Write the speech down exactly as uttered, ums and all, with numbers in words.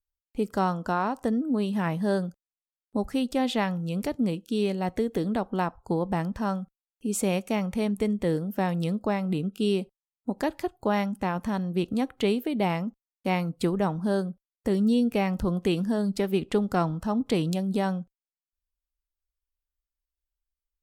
thì còn có tính nguy hại hơn. Một khi cho rằng những cách nghĩ kia là tư tưởng độc lập của bản thân, thì sẽ càng thêm tin tưởng vào những quan điểm kia, một cách khách quan tạo thành việc nhất trí với đảng, càng chủ động hơn, tự nhiên càng thuận tiện hơn cho việc Trung Cộng thống trị nhân dân.